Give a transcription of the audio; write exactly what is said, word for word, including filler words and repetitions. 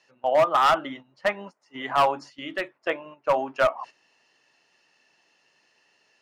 我那年青時候似的正做著